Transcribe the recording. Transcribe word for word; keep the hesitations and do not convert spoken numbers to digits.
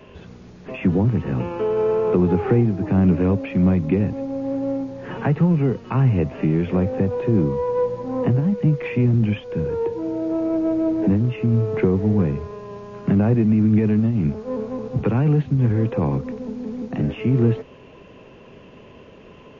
She wanted help, but was afraid of the kind of help she might get. I told her I had fears like that, too, and I think she understood. Then she drove away, and I didn't even get her name. But I listened to her talk, and she listened.